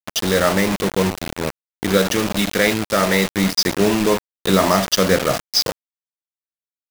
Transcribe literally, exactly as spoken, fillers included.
acceleramento continuo, il raggio di trenta metri al secondo e la marcia del razzo.